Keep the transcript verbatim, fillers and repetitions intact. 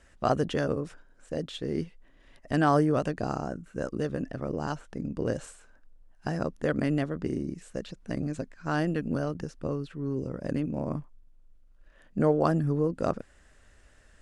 "Father Jove," said she, "and all you other gods that live in everlasting bliss, I hope there may never be such a thing as a kind and well-disposed ruler any more, nor one who will govern